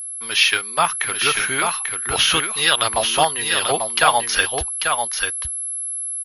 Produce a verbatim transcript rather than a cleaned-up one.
Monsieur Marc Le Fur pour soutenir l'amendement numéro quarante-sept.